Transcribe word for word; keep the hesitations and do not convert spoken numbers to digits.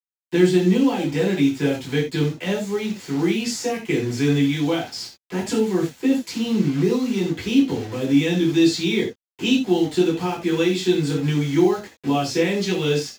There's a new identity theft victim every three seconds in the U S That's over fifteen million people by the end of this year, equal to the populations of New York, Los Angeles,